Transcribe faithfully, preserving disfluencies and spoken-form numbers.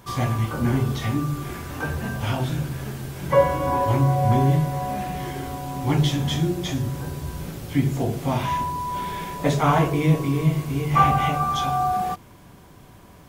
seven, eight, nine, ten, thousand, one million, one, two, two, two, three, four, five. That's eye, ear, ear, ear, head, head, top.